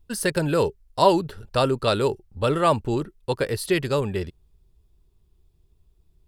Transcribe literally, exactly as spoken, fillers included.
శకంలో ఔధ్ తాలూకాలో బలరాంపూర్ ఒక ఎస్టేటుగా ఉండేది.